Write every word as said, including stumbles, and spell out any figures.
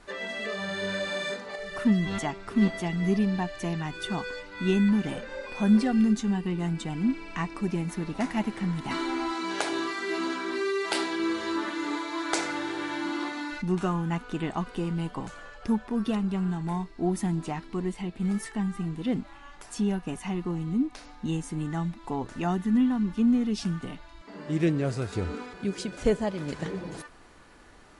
쿵짝쿵짝 느린 박자에 맞춰 옛 노래 번지 없는 주막을 연주하는 아코디언 소리가 가득합니다. 무거운 악기를 어깨에 메고 돋보기 안경 너머 오선지 악보를 살피는 수강생들은 지역에 살고 있는 예순이 넘고 여든을 넘긴 어르신들. 일흔여섯이요. 육십세 살입니다.